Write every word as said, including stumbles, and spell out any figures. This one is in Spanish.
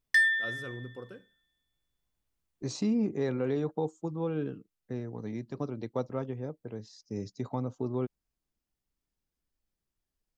¿Haces algún deporte? Eh, Sí, en realidad yo juego fútbol, eh, bueno, yo tengo treinta y cuatro años ya, pero este, estoy jugando fútbol